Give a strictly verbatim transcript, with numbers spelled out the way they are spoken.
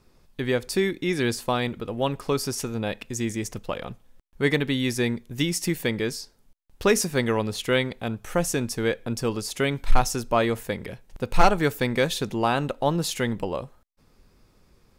If you have two, either is fine, but the one closest to the neck is easiest to play on. We're going to be using these two fingers. Place a finger on the string and press into it until the string passes by your finger. The pad of your finger should land on the string below.